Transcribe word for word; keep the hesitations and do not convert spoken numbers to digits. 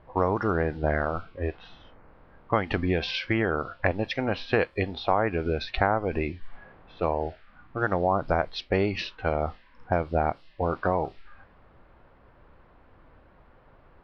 rotor in there. It's going to be a sphere, and it's going to sit inside of this cavity. So we're going to want that space to have that work out.